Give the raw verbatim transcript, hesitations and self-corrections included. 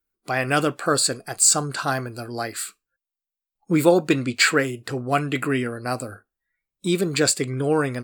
by another person at some time in their life. We've all been betrayed to one degree or another. Even just ignoring an